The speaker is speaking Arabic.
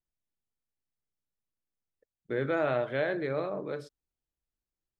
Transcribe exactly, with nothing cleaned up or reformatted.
بيبقى غالي اه بس.